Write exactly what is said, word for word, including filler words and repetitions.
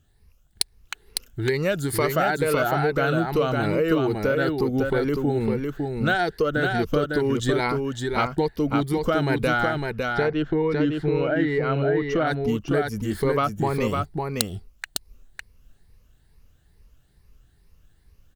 Vli nye dufafa aɖe le Amoganu toa me eye wòte ɖe Togo ƒe liƒo ŋu. Ne etɔ ɖe vli ƒe towo dzi la, akpɔ Togo dukɔa me ɖaa, tsaɖiƒewo li fũu eye amewo tso ati kple didiƒe va kpɔnɛ.